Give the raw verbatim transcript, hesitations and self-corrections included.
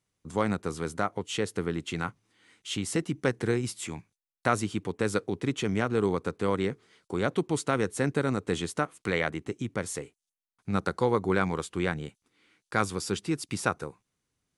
двойната звезда от шеста величина, шейсет и пет Р Исциум. Тази хипотеза отрича Мядлеровата теория, която поставя центъра на тежестта в Плеядите и Персей. На такова голямо разстояние, казва същият списател,